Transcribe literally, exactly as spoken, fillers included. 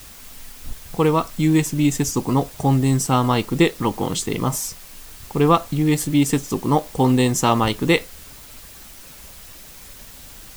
これは ユーエスビー 接続のコンデンサーマイクで録音しています。これは ユーエスビー 接続のコンデンサーマイクで